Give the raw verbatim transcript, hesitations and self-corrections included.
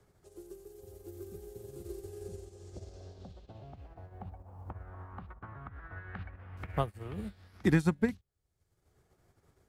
It is a big